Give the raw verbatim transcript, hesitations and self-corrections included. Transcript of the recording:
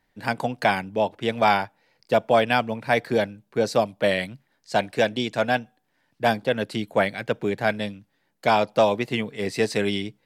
ทางโครงการบอกเพียงว่าจะปล่อยน้ำลงท้ายเขื่อนเพื่อซ่อมแปลงสันเขื่อนดีเท่านั้นดังเจ้าหน้าที่แขวงอัตตปือท่านหนึ่งกล่าวต่อวิทยุเอเชียเสรี